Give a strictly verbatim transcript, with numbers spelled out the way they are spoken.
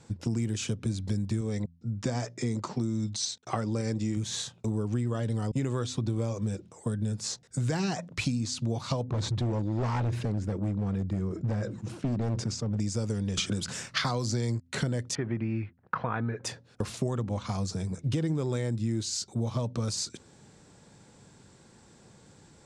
the leadership has been doing. That includes our land use. We're rewriting our Universal Development Ordinance. That piece will help us do a lot of things that we want to do that feed into some of these other initiatives. Housing, connectivity, climate, affordable housing. Getting the land use will help us